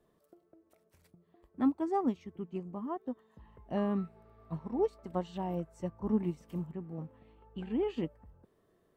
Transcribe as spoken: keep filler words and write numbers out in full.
Нам казали, що тут їх багато. Е, грусть вважається королівським грибом, і рижик